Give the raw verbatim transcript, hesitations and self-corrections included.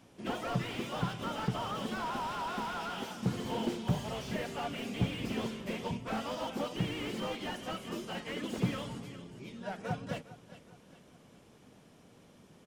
No digo a toda cosa, como brocheta mi niño, he comprado dos potitos y esta fruta que ilusión, y la grande